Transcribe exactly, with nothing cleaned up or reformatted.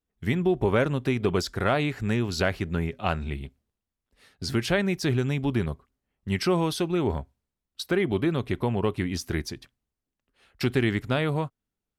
Він був повернутий до безкраїх нив Західної Англії. Звичайний цегляний будинок. Нічого особливого. Старий будинок, якому років із тридцять. Чотири вікна його